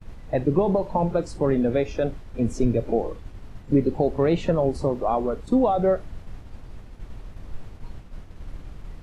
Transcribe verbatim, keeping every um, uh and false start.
at the Global Complex for Innovation in Singapore, with the cooperation also of our two other